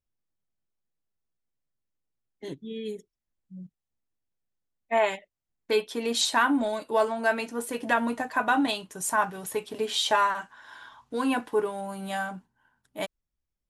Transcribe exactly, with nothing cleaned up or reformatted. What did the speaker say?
E é, tem que lixar muito. O alongamento você tem que dar muito acabamento, sabe? Você tem que lixar unha por unha.